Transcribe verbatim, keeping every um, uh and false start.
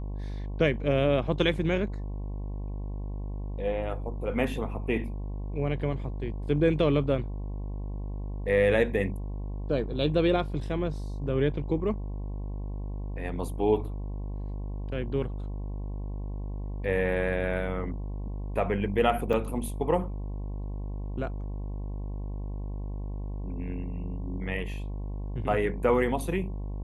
طيب آه، حط العيب في دماغك. آه، حط ماشي، ما حطيت. وانا كمان حطيت. تبدا انت ولا ابدا انا؟ آه، لا، ابدا انت. طيب اللعيب ده بيلعب في الخمس دوريات الكبرى. آه، مظبوط. طيب دورك. آه، طب اللي بيلعب في الدوريات الخمس الكبرى؟ لا. مم، ماشي. طيب دوري مصري؟